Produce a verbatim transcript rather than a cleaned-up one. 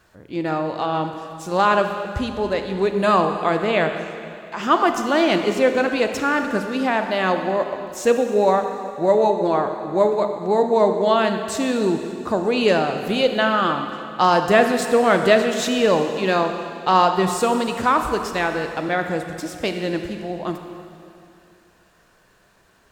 You know, um, it's a lot of people that you wouldn't know are there. How much land? Is there going to be a time, because we have now war, Civil War, World War One, World War, World War One, Two, Korea, Vietnam, uh, Desert Storm, Desert Shield. You know, uh, there's so many conflicts now that America has participated in, and people. Um,